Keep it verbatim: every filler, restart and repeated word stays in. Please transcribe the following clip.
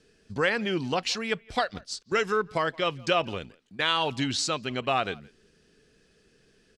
Brand new luxury apartments. River Park of Dublin. Now do something about it.